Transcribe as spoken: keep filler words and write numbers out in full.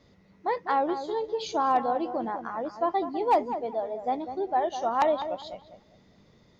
من عروس شدم که شوهرداری کنم. عروس فقط یه وظیفه داره، زن خوبی برای شوهرش باشه.